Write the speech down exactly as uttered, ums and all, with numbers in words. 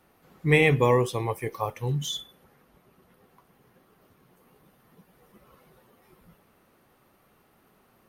May I borrow some of your cartoons?